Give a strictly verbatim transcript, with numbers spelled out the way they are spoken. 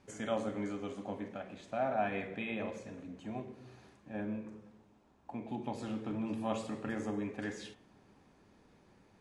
Agradecer aos organizadores do convite para aqui estar, à A E P, ao C N vinte e um. Um, concluo que não seja para nenhum de vós surpresa o interesse